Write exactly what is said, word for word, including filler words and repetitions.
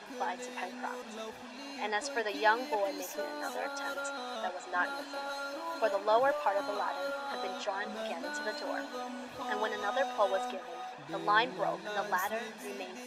fly to Pencroft. And as for the young boy making another attempt, that was not easy, for the lower part of the ladder had been drawn again into the door, and when another pull was given, the line broke and the ladder remained